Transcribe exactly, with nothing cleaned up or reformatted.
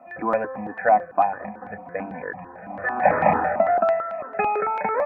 You are listening to track five, The Spaniard.